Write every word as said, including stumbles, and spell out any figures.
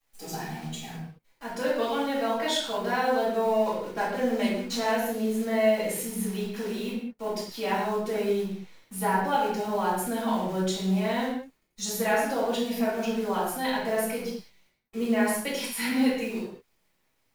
do zahraničia. A to je podľa mňa veľká škoda, lebo na ten medzičas my sme si zvykli pod ťahou tej záplavy toho lacného oblečenia, že zrazu to oblečenie fakt môže byť lacné a teraz keď my naspäť chceme tým